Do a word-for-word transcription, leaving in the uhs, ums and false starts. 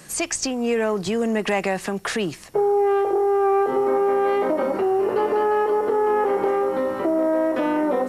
sixteen-year-old Ewan McGregor from Crieff.